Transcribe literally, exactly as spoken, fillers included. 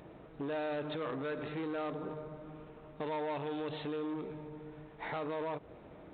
لا تعبد في الأرض. رواه مسلم. حضره